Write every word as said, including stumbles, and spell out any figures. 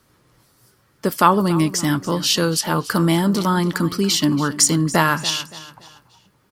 The following example shows how command line completion works in Bash.